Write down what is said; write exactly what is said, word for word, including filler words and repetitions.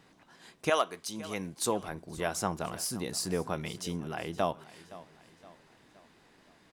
Kellogg 今天周盘股价上涨了 四点四六块美金，来到